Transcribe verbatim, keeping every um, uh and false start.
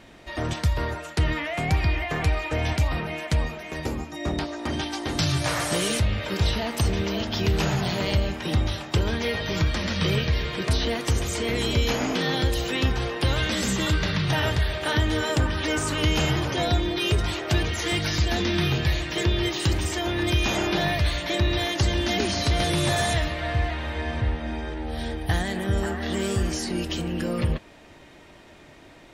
We can go.